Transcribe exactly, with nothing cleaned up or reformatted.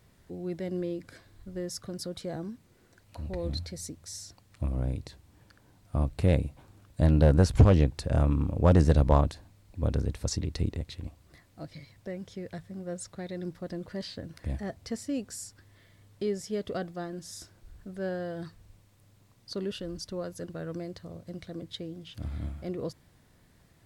we then make this consortium called okay. T six. All right. Okay. And uh, this project, um, what is it about? What does it facilitate, actually? Okay, thank you. I think that's quite an important question. Yeah. Uh, T six is here to advance the solutions towards environmental and climate change. Uh-huh. And we also